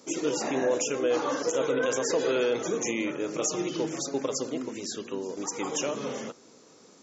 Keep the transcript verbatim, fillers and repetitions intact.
Przede wszystkim łączymy znakomite zasoby ludzi, pracowników, współpracowników Instytutu Mickiewicza.